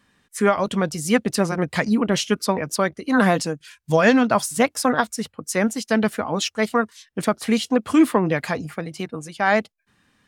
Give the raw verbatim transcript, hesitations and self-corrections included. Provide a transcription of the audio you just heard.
für automatisiert bzw. mit K I-Unterstützung erzeugte Inhalte wollen und auch sechsundachtzig Prozent sich dann dafür aussprechen, eine verpflichtende Prüfung der K I-Qualität und Sicherheit